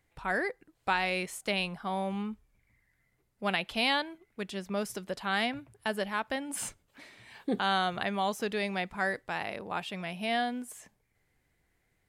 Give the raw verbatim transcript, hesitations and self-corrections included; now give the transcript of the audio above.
part by staying home when I can, which is most of the time as it happens. um, I'm also doing my part by washing my hands,